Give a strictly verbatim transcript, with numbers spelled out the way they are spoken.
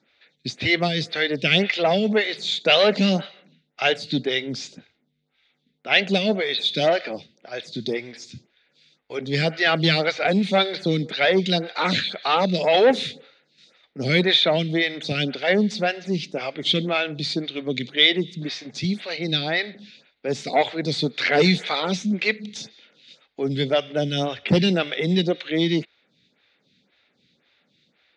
Das Thema ist heute, dein Glaube ist stärker, als du denkst. Dein Glaube ist stärker, als du denkst. Und wir hatten ja am Jahresanfang so einen Dreiklang, ach, aber auf. Und heute schauen wir in Psalm dreiundzwanzig, da habe ich schon mal ein bisschen drüber gepredigt, ein bisschen tiefer hinein, weil es auch wieder so drei Phasen gibt. Und wir werden dann erkennen am Ende der Predigt,